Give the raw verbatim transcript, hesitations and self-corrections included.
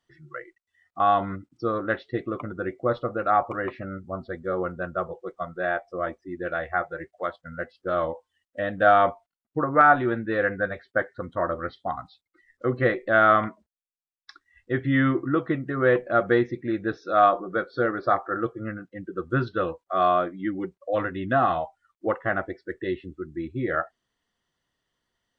rate. Um, so let's take a look into the request of that operation. Once I go and then double click on that, so I see that I have the request, and let's go and uh, put a value in there and then expect some sort of response. Okay, um, if you look into it, uh, basically this uh, web service, after looking in, into the WSDL, uh, you would already know what kind of expectations would be here.